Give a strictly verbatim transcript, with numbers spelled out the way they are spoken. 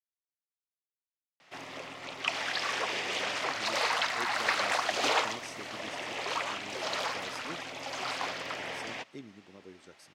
Eminim buna bayılacaksın.